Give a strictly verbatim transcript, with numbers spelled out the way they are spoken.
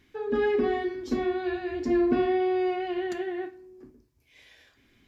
I venture to live.